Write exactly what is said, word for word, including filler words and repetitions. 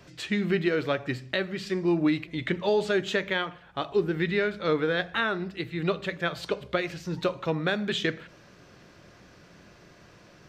two videos like this every single week. You can also check out our other videos over there, and if you've not checked out Scotts Bait Lessons dot com membership,